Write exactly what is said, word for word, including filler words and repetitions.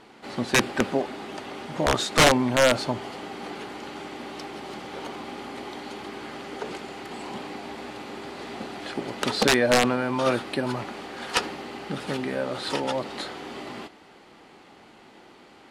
som sitter på, på en stång här som svårt att se här när det är mörker, men det fungerar så att